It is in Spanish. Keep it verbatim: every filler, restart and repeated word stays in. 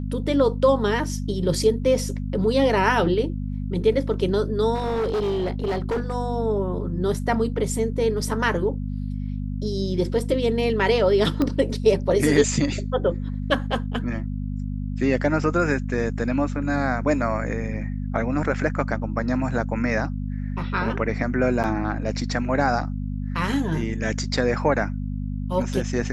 tú te lo tomas y lo sientes muy agradable, ¿me entiendes? Porque no, no, el, el alcohol no, no está muy presente, no es amargo, y después te viene el mareo, digamos, porque por eso Sí, es sí. foto. Bien. Sí, acá nosotros este, tenemos una, bueno, eh, algunos refrescos que acompañamos la comida, como Ajá. por ejemplo la, la chicha morada Ah, y la chicha de jora. No ok. sé si es